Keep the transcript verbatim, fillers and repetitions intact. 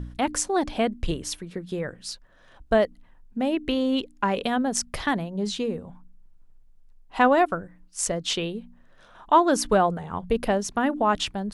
excellent headpiece for your years, but maybe I am as cunning as you." "However," said she, "all is well now, because my watchman